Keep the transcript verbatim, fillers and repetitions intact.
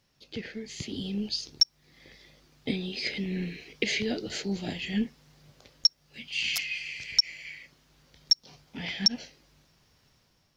different themes, and you can, if you got the full version, which I have,